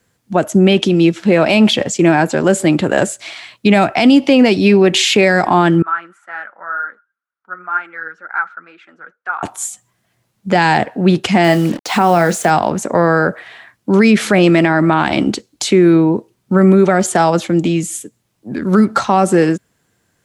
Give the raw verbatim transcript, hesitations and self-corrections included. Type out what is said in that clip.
what's making me feel anxious, you know, as they're listening to this. You know, anything that you would share on mindset or reminders or affirmations or thoughts that we can tell ourselves or reframe in our mind to remove ourselves from these root causes.